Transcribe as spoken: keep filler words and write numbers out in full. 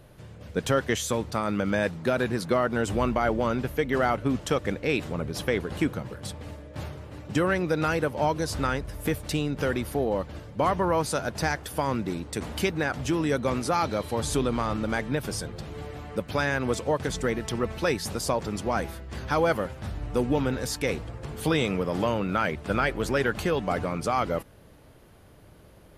The Turkish Sultan Mehmed gutted his gardeners one by one to figure out who took and ate one of his favorite cucumbers. During the night of August ninth, fifteen thirty-four, Barbarossa attacked Fondi to kidnap Julia Gonzaga for Suleiman the Magnificent. The plan was orchestrated to replace the Sultan's wife. However, the woman escaped. Fleeing with a lone knight, the knight was later killed by Gonzaga